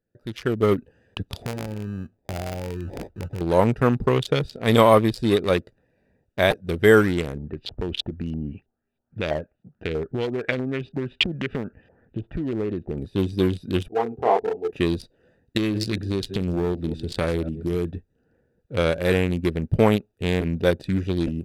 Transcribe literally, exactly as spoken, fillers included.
Sure about decline as like a long-term process. I know obviously it like at the very end it's supposed to be that there well there, I mean there's there's two different there's two related things. There's there's there's one problem which is is existing worldly society good uh, at any given point, and that's usually